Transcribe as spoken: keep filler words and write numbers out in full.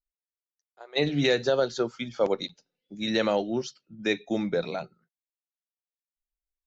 Amb ell viatjava el seu fill favorit, Guillem August de Cumberland.